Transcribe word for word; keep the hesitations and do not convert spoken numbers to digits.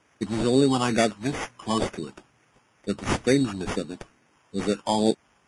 It was only when I got this close to it that the strangeness of it was at all